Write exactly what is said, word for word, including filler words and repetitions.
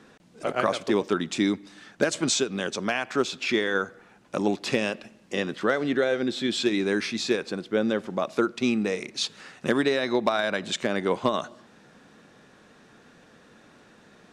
across from table thirty-two. That's been sitting there. It's a mattress, a chair, a little tent, and it's right when you drive into Sioux City, there she sits, and it's been there for about thirteen days. And every day I go by it, I just kind of go, huh.